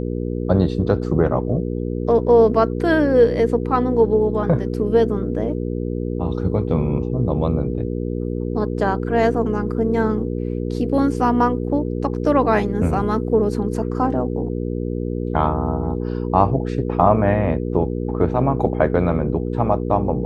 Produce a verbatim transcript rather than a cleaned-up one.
아니, 진짜 두 배라고? 어, 어, 마트에서 파는 거 먹어봤는데 두 배던데. 아, 그건 좀 선 넘었는데. 맞아. 그래서 난 그냥 기본 싸만코, 떡 들어가 있는 응. 싸만코로 정착하려고. 아, 아, 혹시 다음에 또 그 사만코 발견하면 녹차 맛도 한번